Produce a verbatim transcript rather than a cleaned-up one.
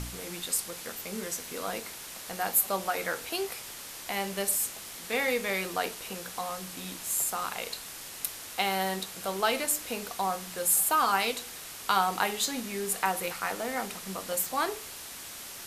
maybe just with your fingers if you like. And that's the lighter pink, and this very, very light pink on the side. And the lightest pink on the side, um, I usually use as a highlighter. I'm talking about this one.